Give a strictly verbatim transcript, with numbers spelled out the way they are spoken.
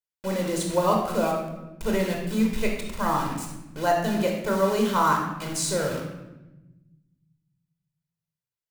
When it is well cooked, put in a few picked prawns. Let them get thoroughly hot and serve.